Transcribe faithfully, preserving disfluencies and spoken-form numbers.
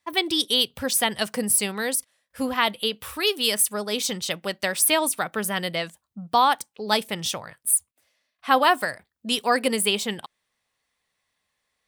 seventy-eight percent of consumers who had a previous relationship with their sales representative bought life insurance. However, the organization